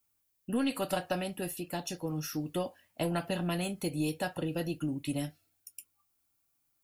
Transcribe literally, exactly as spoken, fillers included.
L'unico trattamento efficace conosciuto è una permanente dieta priva di glutine.